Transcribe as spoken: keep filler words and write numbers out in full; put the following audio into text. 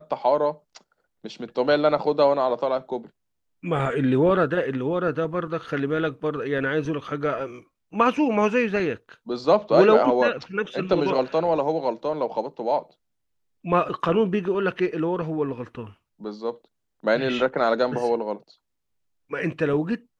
حاره مش من الطبيعي اللي انا اخدها وانا على طالع الكوبري. ما اللي ورا ده اللي ورا ده برضك خلي بالك برضه، يعني عايز اقول لك حاجه، معصوم، ما هو زيه زيك. بالظبط، ولو ايوه. هو انت في نفس انت مش الموضوع، غلطان ولا هو غلطان لو خبطتوا بعض. ما القانون بيجي يقول لك ايه، اللي ورا هو اللي غلطان. بالظبط، مع ان اللي ماشي، راكن على جنب بس هو اللي غلط. ما انت لو جيت